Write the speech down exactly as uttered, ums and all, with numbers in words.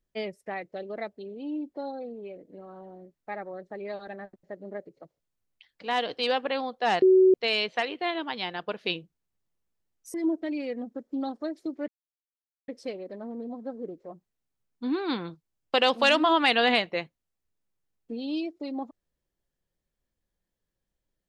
Exacto, algo rapidito y eh, no, para poder salir ahora en hacer un ratito. Claro, te iba a preguntar, ¿te saliste de la mañana por fin? Sí, hemos salido, nos fue, nos fue súper chévere, nos unimos dos grupos. Ujú. Pero fueron más Ujú. o menos de gente. Sí, fuimos